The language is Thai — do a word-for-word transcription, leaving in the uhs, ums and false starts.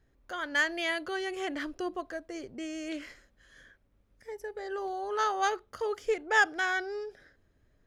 ก่อนหน้าเนี้ยก็ยังเห็นทำตัวปกติดี ใครจะไปรู้เราว่าเขาคิดแบบนั้น